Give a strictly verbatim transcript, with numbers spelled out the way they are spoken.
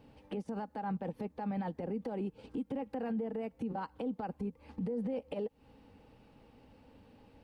que s'adaptaran perfectament al territori i tractaran de reactivar el partit des del